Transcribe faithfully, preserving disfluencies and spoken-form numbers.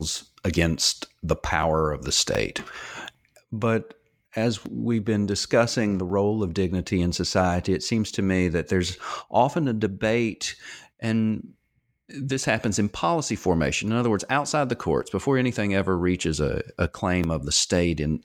against the power of the state. But as we've been discussing the role of dignity in society, it seems to me that there's often a debate, and this happens in policy formation. In other words, outside the courts, before anything ever reaches a, a claim of the state in